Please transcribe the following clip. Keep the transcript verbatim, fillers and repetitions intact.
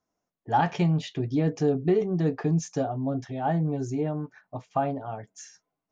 Larkin studierte Bildende Künste am Montreal Museum of Fine Arts.